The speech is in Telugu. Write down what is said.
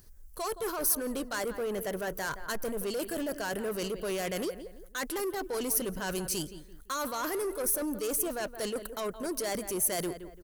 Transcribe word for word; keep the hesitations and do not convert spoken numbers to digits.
కోర్టు హౌస్ నుండి పారిపోయిన తర్వాత అతను విలేకరుల కారులో వెళ్లిపోయాడని అట్లాంటా పోలీసులు భావించి ఆ వాహనం కోసం దేశవ్యాప్త లుక్ అవుట్ ను జారీ చేశారు.